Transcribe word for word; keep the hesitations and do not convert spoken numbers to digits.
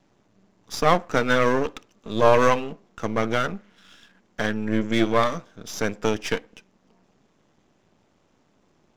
South Canal Road, Lorong Kembangan, and Revival Centre Church.